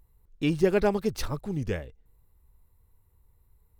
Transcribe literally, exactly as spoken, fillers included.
এই জায়গাটা আমাকে ঝাঁকুনি দেয়।